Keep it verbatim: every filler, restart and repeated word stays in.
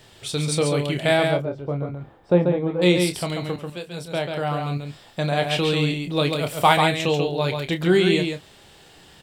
And so, like, you have this one, same thing with Ace coming from a fitness background and, and actually, like, a financial, like, degree.